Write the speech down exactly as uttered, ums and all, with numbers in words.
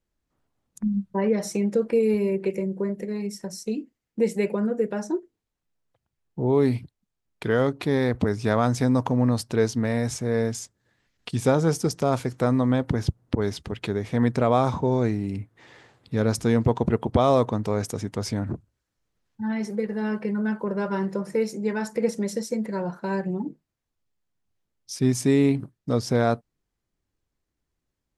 Vaya, siento que, que te encuentres así. ¿Desde cuándo te pasa? Uy, creo que pues ya van siendo como unos tres meses. Quizás esto está afectándome pues, pues porque dejé mi trabajo y, y ahora estoy un poco preocupado con toda esta situación. Ah, es verdad que no me acordaba. Entonces llevas tres meses sin trabajar, ¿no? Sí, sí, o sea,